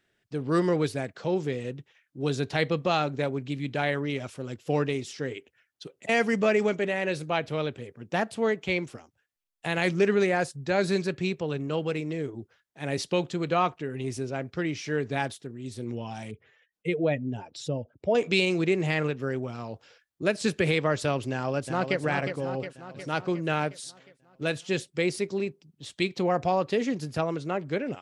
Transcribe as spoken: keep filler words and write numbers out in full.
The rumor was that COVID was a type of bug that would give you diarrhea for like four days straight. So everybody went bananas and bought toilet paper. That's where it came from. And I literally asked dozens of people and nobody knew. And I spoke to a doctor and he says, I'm pretty sure that's the reason why it went nuts. So point being, we didn't handle it very well. Let's just behave ourselves now. Let's now, not get let's radical. Not get, not get, let's not go nuts. Let's just basically speak to our politicians and tell them it's not good enough.